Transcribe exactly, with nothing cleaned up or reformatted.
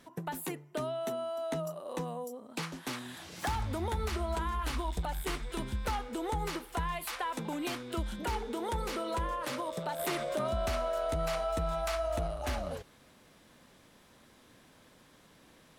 Passito, todo mundo larga o passito, todo mundo faz, tá bonito, todo mundo larga o passito.